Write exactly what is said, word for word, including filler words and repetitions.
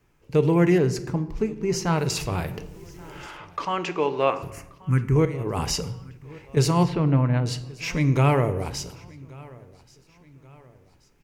The Lord is completely satisfied. Conjugal love, Madhurya Rasa, is also known as Sringara Rasa.